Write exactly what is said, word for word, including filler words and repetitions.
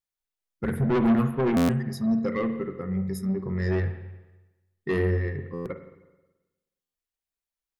Por ejemplo, conozco unas que son de terror, pero también que son de comedia. Eh, otra-